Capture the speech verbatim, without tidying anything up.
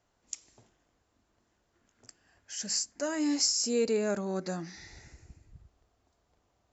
шестая серия рода